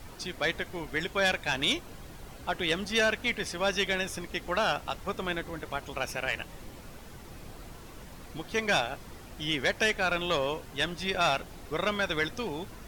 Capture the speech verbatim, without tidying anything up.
బయటకు వెళ్ళిపోయారు. కానీ అటు ఎంజీఆర్కి ఇటు శివాజీ గణేశన్కి కూడా అద్భుతమైనటువంటి పాటలు రాశారు ఆయన. ముఖ్యంగా ఈ వేటైకారంలో ఎంజీఆర్ గుర్రం మీద వెళుతూ